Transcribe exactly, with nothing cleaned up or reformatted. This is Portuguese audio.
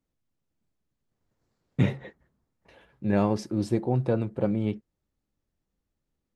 Não, você contando pra mim